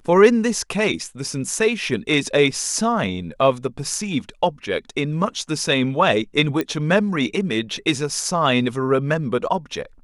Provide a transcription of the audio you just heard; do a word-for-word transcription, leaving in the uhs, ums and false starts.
For in this case, the sensation is a sign of the perceived object in much the same way in which a memory image is a sign of a remembered object.